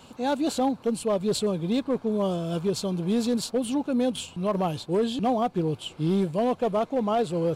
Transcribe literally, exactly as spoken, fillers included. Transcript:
É a aviação, tanto a aviação agrícola como a aviação de business, ou deslocamentos normais. Hoje não há pilotos e vão acabar com mais, ou